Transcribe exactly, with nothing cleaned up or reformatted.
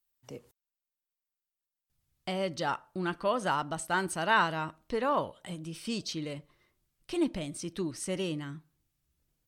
È già una cosa abbastanza rara, però è difficile. Che ne pensi tu, Serena?